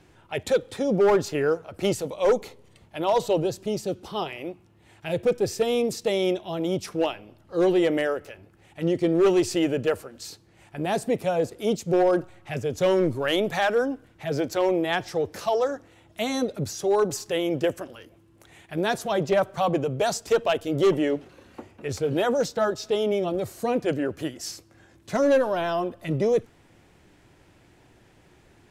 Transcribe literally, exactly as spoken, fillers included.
I took two boards here, a piece of oak and also this piece of pine, and I put the same stain on each one, early American, and you can really see the difference. And that's because each board has its own grain pattern, has its own natural color, and absorbs stain differently. And that's why, Jeff, probably the best tip I can give you is to never start staining on the front of your piece. Turn it around and do it